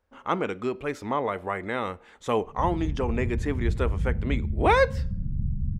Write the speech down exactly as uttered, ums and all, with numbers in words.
I'm at a good place in my life right now, so I don't need your negativity or stuff affecting me. What?